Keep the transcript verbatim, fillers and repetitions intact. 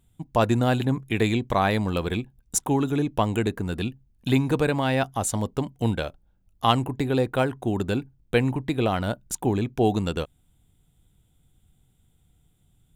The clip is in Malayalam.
പതിനാലിനും ഇടയിൽ പ്രായമുള്ളവരിൽ സ്കൂളുകളിൽ പങ്കെടുക്കുന്നതിൽ ലിംഗപരമായ അസമത്വം ഉണ്ട്, ആൺകുട്ടികളേക്കാൾ കൂടുതൽ പെൺകുട്ടികളാണ് സ്കൂളിൽ പോകുന്നത്.